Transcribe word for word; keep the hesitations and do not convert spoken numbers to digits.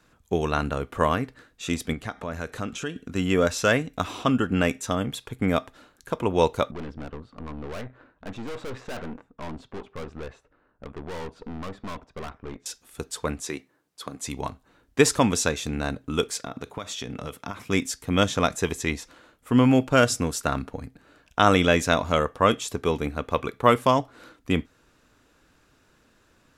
Orlando Pride. She's been capped by her country, the U S A, one hundred eight times, picking up a couple of World Cup winners' medals along the way. And she's also seventh on SportsPro's list of the world's most marketable athletes for twenty twenty-one. This conversation then looks at the question of athletes' commercial activities from a more personal standpoint. Ali lays out her approach to building her public profile, the